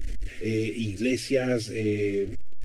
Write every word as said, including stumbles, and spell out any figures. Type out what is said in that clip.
eh, iglesias, eh,